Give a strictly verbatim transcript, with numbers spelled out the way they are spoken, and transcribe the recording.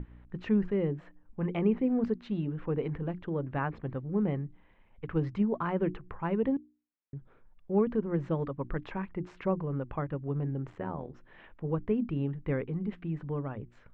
The truth is, when anything was achieved for the intellectual advancement of women, it was due either to private or to the result of a protracted struggle on the part of women themselves for what they deemed their indefeasible rights.